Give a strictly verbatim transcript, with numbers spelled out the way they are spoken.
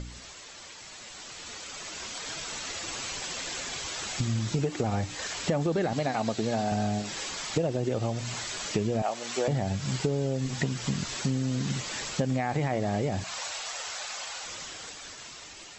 Ừ, không biết rồi. Thế ông có biết làm thế nào mà kiểu như là rất là danh diệu không? Kiểu như là ông cứ ấy hả? Cứ ngân nga thấy hay là ấy à?